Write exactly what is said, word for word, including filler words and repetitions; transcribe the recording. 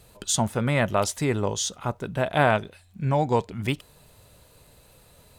som förmedlas till oss att det är något viktigt